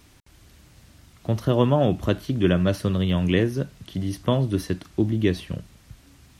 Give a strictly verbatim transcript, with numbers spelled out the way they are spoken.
Contrairement aux pratiques de la maçonnerie anglaise, qui dispense de cette obligation.